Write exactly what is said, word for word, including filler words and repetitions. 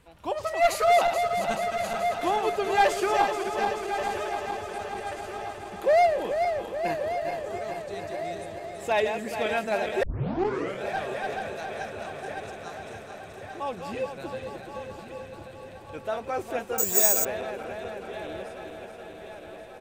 Como tu me achou? Como tu me achou? Como? Saí me escolhendo atrás daqui. Maldito. Eu tava quase acertando o Gera, velho.